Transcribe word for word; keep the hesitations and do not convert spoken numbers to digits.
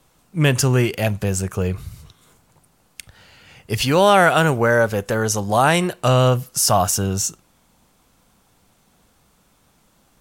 mentally and physically. If you all are unaware of it, there is a line of sauces